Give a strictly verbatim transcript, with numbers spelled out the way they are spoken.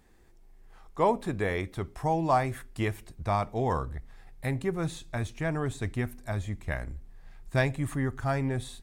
Go today to pro life gift dot org and give us as generous a gift as you can. Thank you for your kindness